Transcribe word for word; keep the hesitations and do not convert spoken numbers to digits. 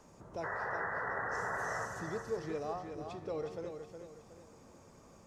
tak si vytvořila určitou referenci.